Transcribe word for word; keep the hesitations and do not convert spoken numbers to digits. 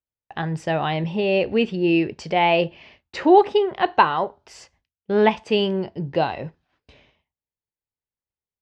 And so I am here with you today talking about letting go.